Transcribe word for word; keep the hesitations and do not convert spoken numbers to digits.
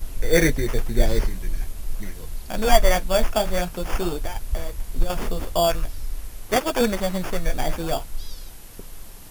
erityisesti jää esiintymään. Niin mä mietin, että voisiko se johtua siitä, että joskus on joku ihmisen sen synnynnäisiä jo.